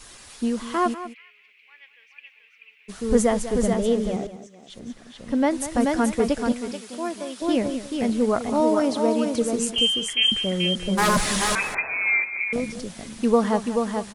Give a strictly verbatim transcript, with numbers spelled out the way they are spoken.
You have possessed with a mania, commenced by contradicting before they hear, and who are always ready to resist contrary opinions. You will have, you will have